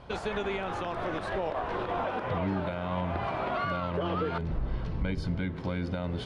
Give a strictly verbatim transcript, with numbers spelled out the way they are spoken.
This into the end zone for the score. We were down, down early and made some big plays down the